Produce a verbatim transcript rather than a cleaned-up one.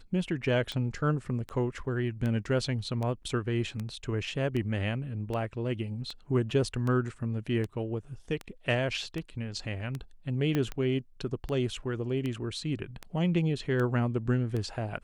Mister Jackson turned from the coach where he had been addressing some observations to a shabby man in black leggings who had just emerged from the vehicle with a thick ash stick in his hand and made his way to the place where the ladies were seated, winding his hair round the brim of his hat.